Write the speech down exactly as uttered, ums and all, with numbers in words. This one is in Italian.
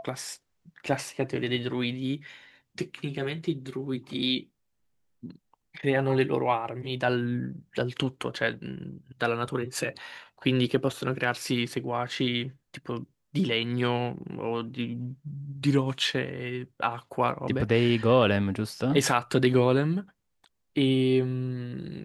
class- classica teoria dei druidi, tecnicamente i druidi creano le loro armi dal, dal tutto, cioè mh, dalla natura in sé, quindi che possono crearsi seguaci tipo di legno o di, di rocce, acqua, Tipo robe. dei golem, giusto? Esatto, dei golem. E, mh,